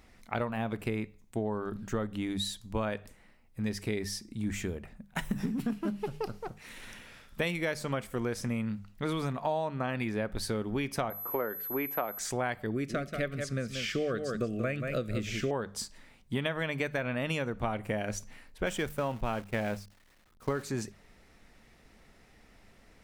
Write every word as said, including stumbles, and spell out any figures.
I don't advocate for drug use, but in this case, you should. Thank you guys so much for listening. This was an all nineties episode. We talked Clerks. We talked Slacker. We talked Kevin, Kevin Smith's Smith shorts, shorts, the, the length, length of his, of his shorts. You're never going to get that on any other podcast, especially a film podcast. Clerks is